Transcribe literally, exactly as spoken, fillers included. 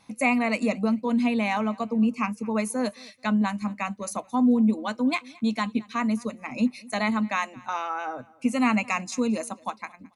แจ้งรายละเอียดเบื้องต้นให้แล้ว แล้วก็ตรงนี้ทางซูเปอร์ไวเซอร์กำลังทำการตรวจสอบข้อมูลอยู่ว่าตรงเนี้ยมีการผิดพลาดในส่วนไหน จะได้ทำการ เอ่อ พิจารณาในการช่วยเหลือซัปพอร์ตทาง